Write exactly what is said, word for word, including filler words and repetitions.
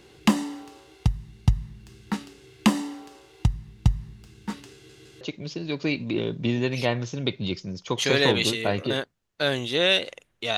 Çek misiniz yoksa birilerinin gelmesini mi bekleyeceksiniz? Çok ses Şöyle bir oldu şey. belki. ö- Önce ya